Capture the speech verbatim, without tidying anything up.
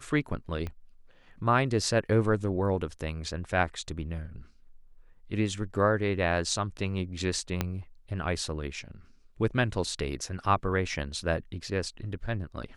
Frequently, mind is set over the world of things and facts to be known. It is regarded as something existing in isolation, with mental states and operations that exist independently.